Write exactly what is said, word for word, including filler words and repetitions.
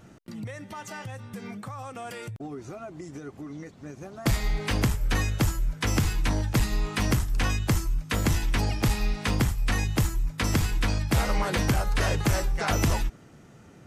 Men paçak ettim kolori. Oysana bizleri kurum etmesene.